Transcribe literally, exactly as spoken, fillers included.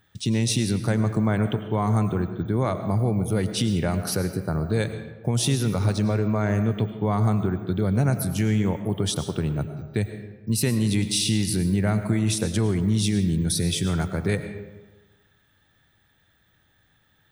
いちねんシーズン開幕前のトップひゃくでは、マホームズはいちいにランクされてたので、今シーズンが始まる前のトップひゃくではななつ順位を落としたことになっていて、にせんにじゅういちシーズンにランク入りした上位にじゅうにんの選手の中で、